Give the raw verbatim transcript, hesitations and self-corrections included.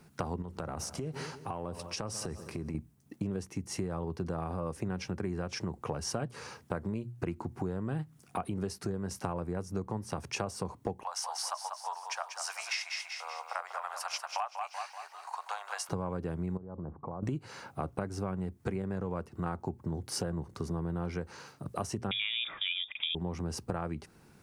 tá hodnota rastie, ale v čase, kedy investície alebo teda finančné trhy začnú klesať, tak my prikupujeme a investujeme stále viac. Dokonca v časoch poklesu sa odporúča zvýšiť pravidelné mesačné platby, doinvestovávať aj mimoriadne vklady a takzvané priemerovať nákupnú cenu. To znamená, že asi tam môžeme spraviť